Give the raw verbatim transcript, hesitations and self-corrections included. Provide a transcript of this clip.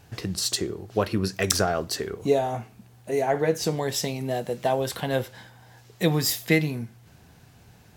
sentenced to, what he was exiled to. Yeah. Yeah, I read somewhere saying that, that that was kind of, it was fitting